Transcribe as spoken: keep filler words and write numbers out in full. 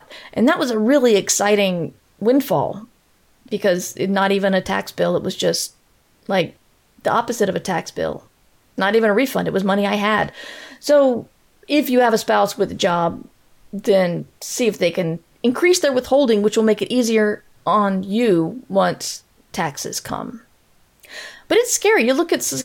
And that was a really exciting windfall because it, not even a tax bill. It was just like the opposite of a tax bill. Not even a refund. It was money I had. So if you have a spouse with a job, then see if they can increase their withholding, which will make it easier on you once taxes come. But it's scary. You look at